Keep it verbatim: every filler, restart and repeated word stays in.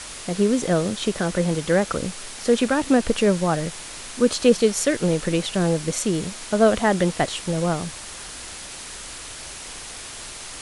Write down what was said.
That he was ill, she comprehended directly, so she brought him a pitcher of water, which tasted certainly pretty strong of the sea, although it had been fetched from the well.